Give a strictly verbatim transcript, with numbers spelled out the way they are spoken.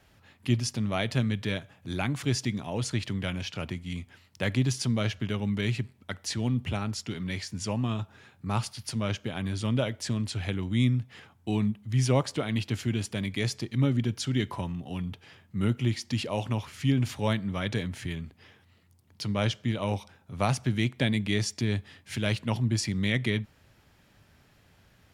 geht es dann weiter mit der langfristigen Ausrichtung deiner Strategie. Da geht es zum Beispiel darum, welche Aktionen planst du im nächsten Sommer? Machst du zum Beispiel eine Sonderaktion zu Halloween? Und wie sorgst du eigentlich dafür, dass deine Gäste immer wieder zu dir kommen und möglichst dich auch noch vielen Freunden weiterempfehlen? Zum Beispiel auch, was bewegt deine Gäste, vielleicht noch ein bisschen mehr Geld